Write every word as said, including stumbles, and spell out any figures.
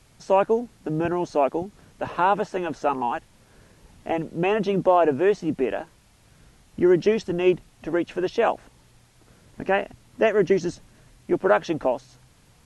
cycle, the mineral cycle, the harvesting of sunlight, and managing biodiversity better, you reduce the need to reach for the shelf. Okay, that reduces your production costs